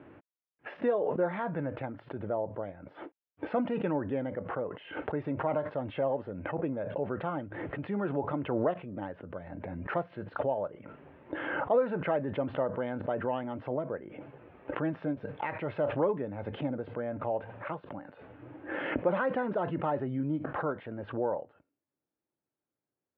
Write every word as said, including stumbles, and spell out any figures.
Still, there have been attempts to develop brands. Some take an organic approach, placing products on shelves and hoping that over time, consumers will come to recognize the brand and trust its quality. Others have tried to jumpstart brands by drawing on celebrity. For instance, actor Seth Rogen has a cannabis brand called Houseplant. But High Times occupies a unique perch in this world.